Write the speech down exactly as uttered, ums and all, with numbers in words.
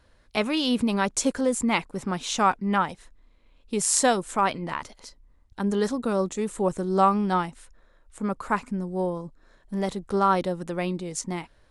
Every evening I tickle his neck with my sharp knife. He is so frightened at it." And the little girl drew forth a long knife from a crack in the wall and let it glide over the reindeer's neck.